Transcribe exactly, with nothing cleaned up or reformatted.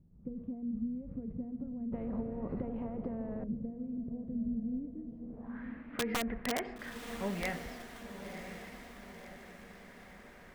They came here, for example, when they, ho- they had uh, very important diseases. For example, pest? Oh, yes.